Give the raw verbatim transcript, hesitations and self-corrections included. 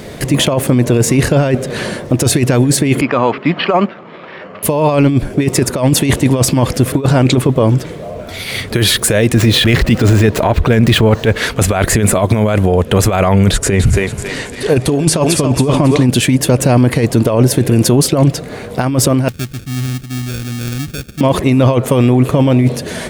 Die arbeiten mit einer Sicherheit und das wird auch Auswirkungen haben auf Deutschland. Vor allem wird es jetzt ganz wichtig, was macht der Buchhändlerverband. Du hast gesagt, es ist wichtig, dass es jetzt abgelehnt ist worden. Was wäre gewesen, wenn es angenommen wäre worden? Was wäre anders gewesen? Der Umsatz vom Buchhandel in der Schweiz wäre zusammengegangen und alles wieder ins Ausland. Amazon hat gemacht innerhalb von null Komma nichts.